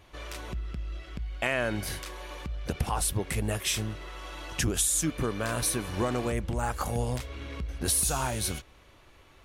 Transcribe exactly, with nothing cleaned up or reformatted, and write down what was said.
and the possible connection to a supermassive runaway black hole the size of